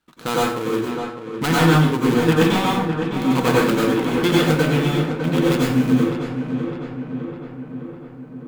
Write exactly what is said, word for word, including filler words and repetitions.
Mein Name ist aber der